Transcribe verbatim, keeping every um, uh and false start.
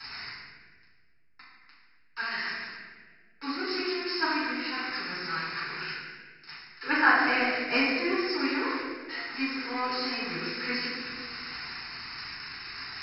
Uzun çekilmiş daha yumuşak kıvır sanki kalır. Mesela e, enzimi suyu biz o şey diyoruz, kaşık